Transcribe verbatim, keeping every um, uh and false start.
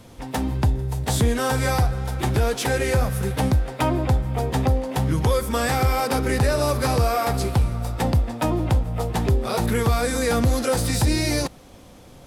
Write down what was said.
Сыновья и дочери Африки, любовь моя до пределов галактики, открываю я мудрость и силу.